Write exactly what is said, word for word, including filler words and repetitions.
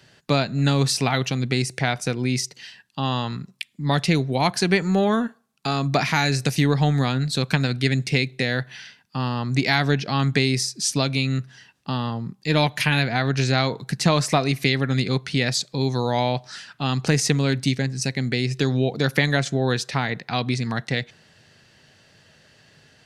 but no slouch on the base paths at least. Um, Marte walks a bit more, um, but has the fewer home runs, so kind of a give and take there. Um, the average on base, slugging, um, it all kind of averages out. Ketel is slightly favored on the O P S overall. Um, plays similar defense at second base. Their war, their Fangraphs WAR is tied, Albies and Marte.